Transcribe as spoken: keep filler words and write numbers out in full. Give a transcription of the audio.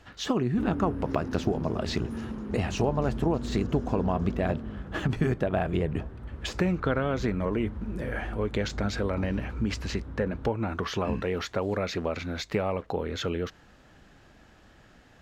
Se oli hyvä kauppapaikka suomalaisille. Eihän suomalaiset Ruotsiin Tukholmaan mitään myytävää vienyt. Stenka Razin oli oikeastaan sellainen, mistä sitten ponnahduslauta, josta urasi varsinaisesti alkoi, ja se oli jos